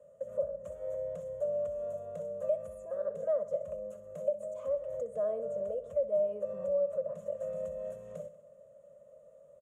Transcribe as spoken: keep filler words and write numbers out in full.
Foot. It's not magic. It's tech designed to make your day more productive.